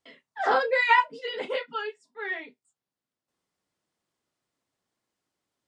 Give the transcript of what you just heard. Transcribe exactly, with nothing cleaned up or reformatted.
Hunger Action Hippo Sprint!